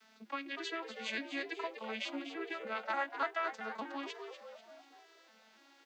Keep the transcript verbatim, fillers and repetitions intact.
Point the shells, you should get the compilation, you should get that, that, that, the compilation.